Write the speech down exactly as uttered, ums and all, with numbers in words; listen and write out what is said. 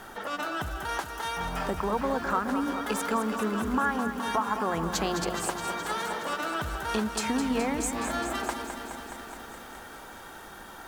The global economy is going through mind-boggling changes. In two years,